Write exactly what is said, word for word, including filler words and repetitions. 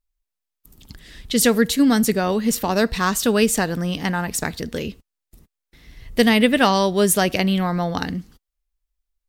Just over two months ago, his father passed away suddenly and unexpectedly. The night of it all was like any normal one.